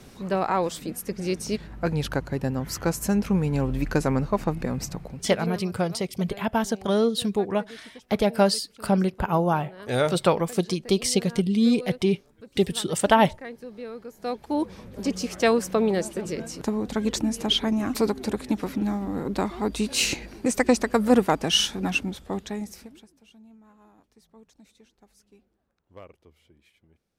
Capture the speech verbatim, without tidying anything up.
do Auschwitz tych dzieci. Agnieszka Kajdanowska z Centrum imienia Ludwika Zamenhofa w Białymstoku. Selvom har din kontekst, men det er bare så brede symboler, at jeg kan også komme lidt på afvej, ja. Forstår du? Fordi det er ikke sikkert, det lige er det, det betyder for dig. Dzieci chciały wspominać te dzieci. To były tragiczne zdarzenia, co do których nie powinno dochodzić. Jest jakaś taka wyrwa też w naszym społeczeństwie, przez to, że nie ma tej społeczności żydowskiej. Warto przyjść.